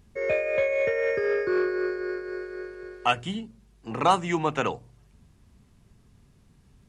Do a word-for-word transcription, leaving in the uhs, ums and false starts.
Aquí, Ràdio Mataró.